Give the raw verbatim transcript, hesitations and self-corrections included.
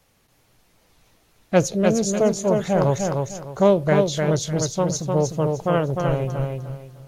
As Minister for Health, Colbatch was responsible for quarantine.